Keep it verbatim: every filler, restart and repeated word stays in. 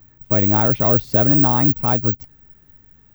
Fighting Irish are seven and nine, tied for